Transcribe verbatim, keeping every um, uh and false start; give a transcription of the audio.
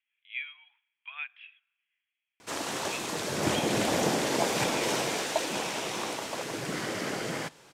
You butt.